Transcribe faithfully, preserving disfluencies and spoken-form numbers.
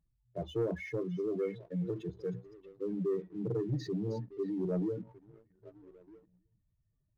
pasó a George Roberts en Rochester, donde rediseñó el hidroavión.